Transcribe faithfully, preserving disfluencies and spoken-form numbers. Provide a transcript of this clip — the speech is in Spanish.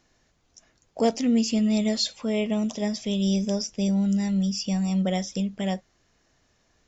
Cuatro misioneros fueron transferidos de una misión en Brasil para Colombia.